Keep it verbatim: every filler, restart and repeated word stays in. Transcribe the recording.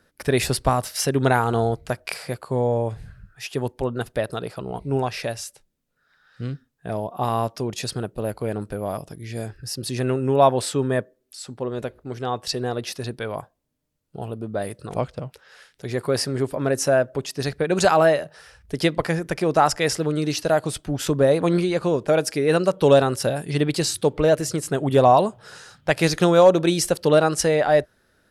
který šel spát v sedm ráno, tak jako ještě odpoledne v pět nadýchal nula šest. Hmm. Jo, a to určitě jsme nepili jako jenom piva, jo, takže myslím si, že nula osm je, jsou podle mě tak možná tři, ne, ale čtyři piva. Mohly by být, no. Fakt, jo. Takže jako jestli můžou v Americe po čtyřech pivech, dobře, ale teď je pak taky otázka, jestli oni když teda jako způsobí, oni jako teoreticky, je tam ta tolerance, že kdyby tě stopli a ty jsi nic neudělal, tak je řeknou, jo, dobrý, jste v toleranci a je